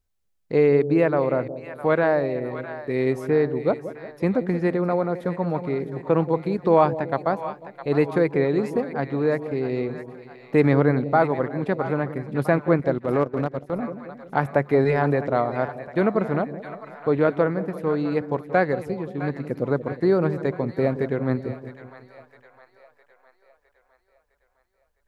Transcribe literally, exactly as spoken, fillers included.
eh, vida laboral fuera de, de ese lugar. Siento que sí sería una buena opción como que buscar un poquito, hasta capaz el hecho de querer irse ayude a que te mejoren el pago, porque hay muchas personas que no se dan cuenta del valor de una persona hasta que dejan de trabajar. Yo en lo personal, pues yo actualmente soy Sport Tagger, sí, yo soy un etiquetador deportivo, no sé si te conté anteriormente.